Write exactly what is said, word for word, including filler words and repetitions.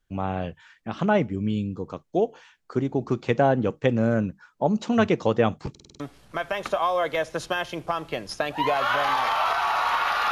정말 하나의 묘미인 것 같고, 그리고 그 계단 옆에는 엄청나게 거대한 붓. My thanks to all our guests, the Smashing Pumpkins. Thank you guys very much.